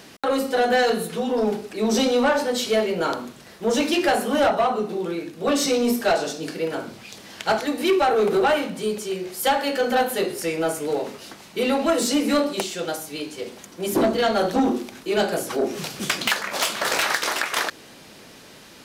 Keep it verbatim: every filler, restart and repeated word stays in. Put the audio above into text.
Порой страдают с дуру, и уже не важно, чья вина. Мужики козлы, а бабы дуры, больше и не скажешь ни хрена. От любви порой бывают дети, всякой контрацепции назло. И любовь живет еще на свете, несмотря на дур и на козлов.